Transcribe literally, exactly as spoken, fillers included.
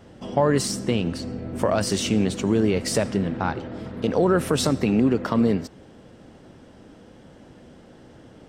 hardest things for us as humans to really accept and embody. In order for something new to come in,